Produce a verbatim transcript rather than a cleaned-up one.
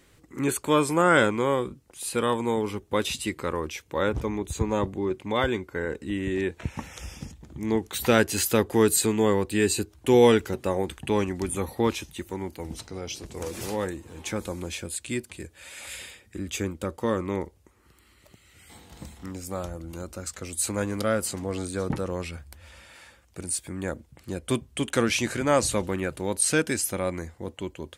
не сквозная, но все равно уже почти, короче. Поэтому цена будет маленькая. И, ну, кстати, с такой ценой, вот если только там вот кто-нибудь захочет, типа, ну, там, сказать что-то вроде, ой, что там насчет скидки? Или что-нибудь такое, ну, не знаю, я так скажу, цена не нравится, можно сделать дороже. В принципе, мне... Нет, тут, тут, короче, ни хрена особо нет. Вот с этой стороны, вот тут вот,